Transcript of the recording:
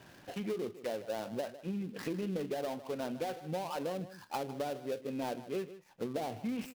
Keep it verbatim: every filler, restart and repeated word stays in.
چی درست کردم و این خیلی نگران کننده است. ما الان از وضعیت نرگس و هیچ